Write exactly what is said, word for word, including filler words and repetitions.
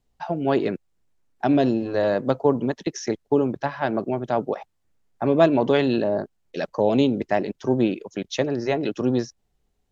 بتاعهم واي ام. اما الباكورد ماتريكس الكولوم بتاعها المجموع بتاعه بواحد. اما بقى الموضوع ال- القوانين بتاع الانتروبي اوف الشانلز، يعني الانتروبيز